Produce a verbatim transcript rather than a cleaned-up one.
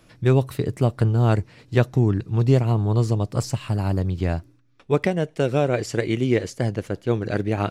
بوقف إطلاق النار، يقول مدير عام منظمة الصحة العالمية. وكانت غارة إسرائيلية استهدفت يوم الأربعاء